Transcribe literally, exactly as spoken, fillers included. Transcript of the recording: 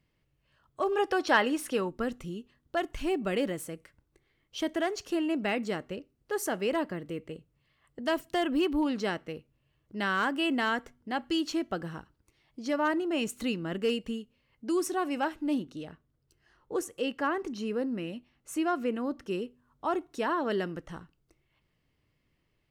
उम्र तो चालीस के ऊपर थी, पर थे बड़े रसिक। शतरंज खेलने बैठ जाते तो सवेरा कर देते, दफ्तर भी भूल जाते। ना आगे नाथ ना पीछे पगहा। जवानी में स्त्री मर गई थी, दूसरा विवाह नहीं किया। उस एकांत जीवन में सिवा विनोद के और क्या अवलंब था।